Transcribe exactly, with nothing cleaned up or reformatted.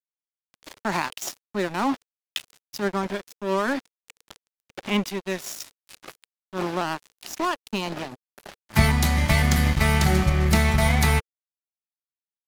Perhaps. We don't know. So we're going to explore into this little uh, slot canyon.